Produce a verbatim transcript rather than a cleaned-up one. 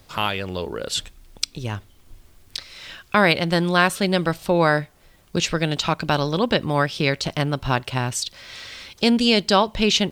high and low risk. Yeah. All right. And then lastly, number four, which we're going to talk about a little bit more here to end the podcast. In the adult patient